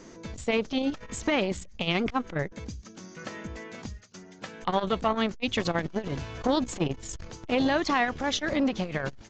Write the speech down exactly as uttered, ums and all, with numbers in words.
safety, space, and comfort. All of the following features are included: cooled seats, a low tire pressure indicator,